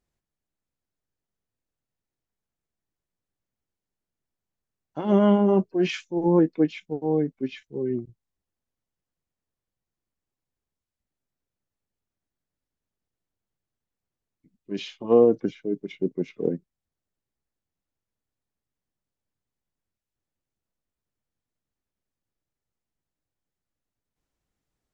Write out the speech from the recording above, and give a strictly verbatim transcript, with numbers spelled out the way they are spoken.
Ah, pois foi, pois foi, pois foi. Pois foi, pois foi, pois foi, pois foi.